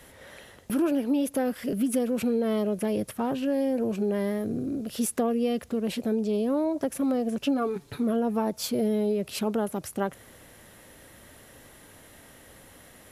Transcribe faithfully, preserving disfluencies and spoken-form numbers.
W różnych miejscach widzę różne rodzaje twarzy, różne historie, które się tam dzieją. Tak samo jak zaczynam malować jakiś obraz abstraktny,